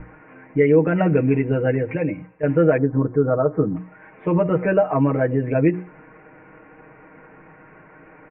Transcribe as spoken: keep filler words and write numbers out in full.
या युवकांना गंभीर इजा झाली असल्याने त्यांचा जागीच मृत्यू झाला असून सोबत असलेला अमर राजेश गावित